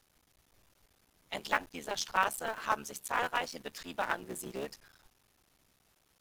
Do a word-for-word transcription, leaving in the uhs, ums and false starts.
Entlang dieser Straße haben sich zahlreiche Betriebe angesiedelt.